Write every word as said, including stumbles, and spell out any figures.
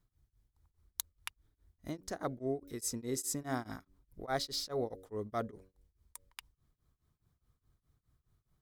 Ntaaboo etsinasin a wɔahyehyɛ wɔ korba do.